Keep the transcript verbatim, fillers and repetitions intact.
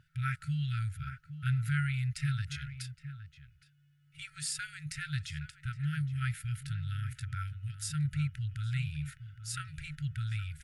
black all over, and very intelligent. He was so intelligent that my wife often laughed about what some people believe. Some people believe